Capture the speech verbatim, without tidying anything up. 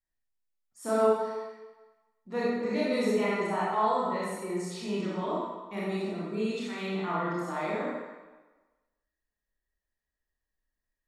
So the the good news again is that all of this is changeable and we can retrain our desire